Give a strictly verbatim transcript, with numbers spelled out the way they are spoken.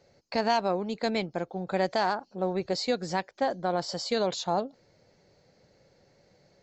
Quedava únicament per concretar la ubicació exacta de la cessió del sòl.